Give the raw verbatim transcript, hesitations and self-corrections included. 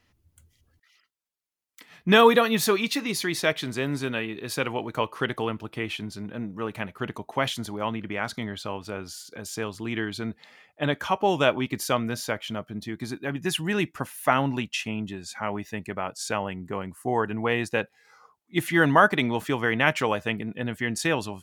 No, we don't use. So each of these three sections ends in a, a set of what we call critical implications and, and really kind of critical questions that we all need to be asking ourselves as as sales leaders. And and a couple that we could sum this section up into, because I mean, this really profoundly changes how we think about selling going forward in ways that, if you're in marketing, will feel very natural, I think. And, and if you're in sales, will